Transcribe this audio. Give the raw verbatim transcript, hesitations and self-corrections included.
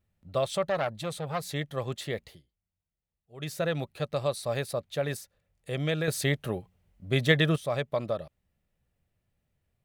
ଦଶଟା ରାଜ୍ୟସଭା ସିଟ୍ ରହୁଛି ଏଠି । ଓଡ଼ିଶାରେ ମୁଖ୍ୟତଃ ଶହେ ସତଚାଳିଶ ଏମ୍ ଏଲ୍ ଏ ସିଟ୍‌ରୁ ବିଜେଡ଼ିରୁ ଶହେ ପନ୍ଦର ।